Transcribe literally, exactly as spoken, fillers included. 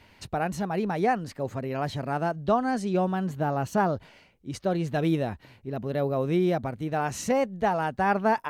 Esperança Marí Mayans, que oferirà la xerrada Dones i homes de la Sal, històries de vida, i la podreu gaudir a partir de les set de la tarda